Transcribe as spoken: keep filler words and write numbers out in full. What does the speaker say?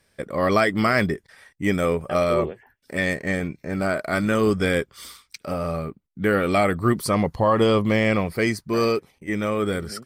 or like-minded, you know, uh, and, and, and I, I know that, uh, there are a lot of groups I'm a part of, man, on Facebook, you know, that is